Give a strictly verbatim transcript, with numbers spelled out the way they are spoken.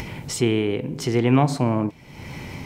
Ces, ces éléments sont